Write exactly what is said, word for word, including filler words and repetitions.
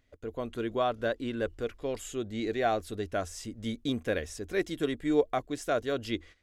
per quanto riguarda il percorso di rialzo dei tassi di interesse. Tra i titoli più acquistati oggi